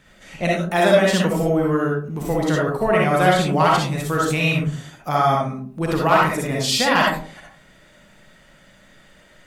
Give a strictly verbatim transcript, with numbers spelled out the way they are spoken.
And as I mentioned before we were before we started recording, I was actually watching his first game um, with the Rockets against Shaq.